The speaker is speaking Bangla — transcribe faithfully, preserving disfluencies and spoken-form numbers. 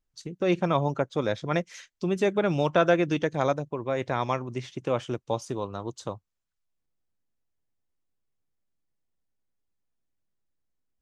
তো এখানে অহংকার চলে আসে। মানে তুমি যে একবারে মোটা দাগে দুইটাকে আলাদা করবা, এটা আমার দৃষ্টিতে আসলে পসিবল না, বুঝছো?